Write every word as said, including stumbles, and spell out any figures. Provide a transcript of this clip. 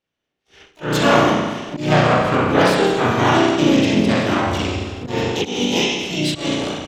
For tone, we have our progressive harmonic imaging technology with eighty-eight P scaler.